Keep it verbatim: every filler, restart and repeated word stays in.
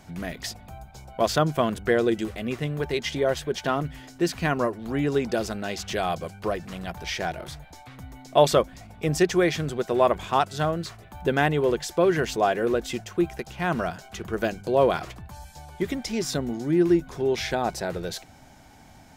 mix. While some phones barely do anything with H D R switched on, this camera really does a nice job of brightening up the shadows. Also, in situations with a lot of hot zones, the manual exposure slider lets you tweak the camera to prevent blowout. You can tease some really cool shots out of this.